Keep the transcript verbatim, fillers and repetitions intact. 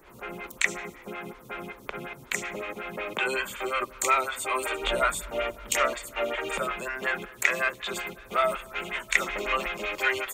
Do it for the block, so it's a trust, trust. Something in the bed, just about me. Something like the dreams.